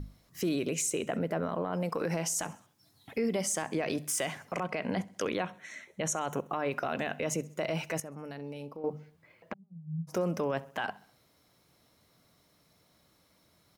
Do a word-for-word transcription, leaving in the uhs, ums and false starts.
fiilis siitä, mitä me ollaan niin kuin yhdessä, yhdessä ja itse rakennettu ja, ja saatu aikaan. Ja, ja sitten ehkä semmoinen niin kuin tuntuu, että